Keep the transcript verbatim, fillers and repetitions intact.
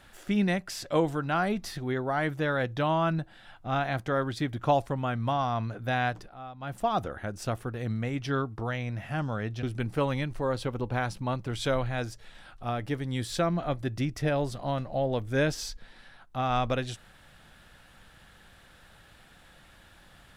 Phoenix overnight. We arrived there at dawn uh, after I received a call from my mom that uh, my father had suffered a major brain hemorrhage. Who's been filling in for us over the past month or so has uh, given you some of the details on all of this. Uh, but I just